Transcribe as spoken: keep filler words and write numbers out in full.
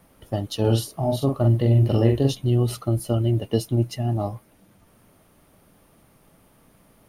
Adventures also contain the latest news concerning the Disney Channel.